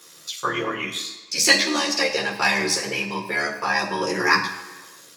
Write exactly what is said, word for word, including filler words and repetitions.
for your use. Decentralized identifiers enable verifiable interaction.